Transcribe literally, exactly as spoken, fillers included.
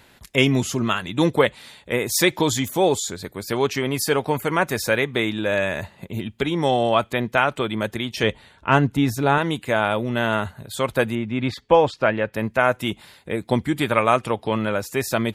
e i musulmani. Dunque, eh, se così fosse, se queste voci venissero confermate, sarebbe il, il primo attentato di matrice anti-islamica, una sorta di, di risposta agli attentati eh, compiuti tra l'altro con la stessa metodologia